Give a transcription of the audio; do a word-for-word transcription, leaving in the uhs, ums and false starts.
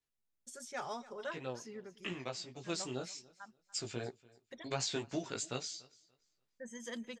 Das ist ja auch, oder? Genau. Psychologie. Was für ein Buch Ja, ist denn noch was das? anderes. Zufällig. Bitte? Was für ein Buch ist das? Das ist Entwicklung.